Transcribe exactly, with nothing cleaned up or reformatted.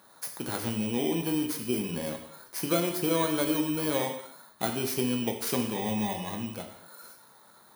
그 다섯 명은 온전히 집에 있네요. 집안에 조용한 날이 없네요. 아들 세는 먹성도 어마어마합니다.